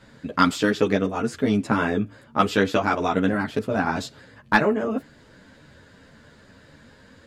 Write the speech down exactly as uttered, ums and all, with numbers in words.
I'm sure she'll get a lot of screen time. I'm sure she'll have a lot of interactions with Ash. I don't know if